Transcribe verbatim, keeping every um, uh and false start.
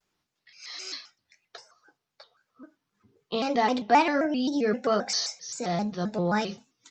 "And I'd better read your books," said the boy.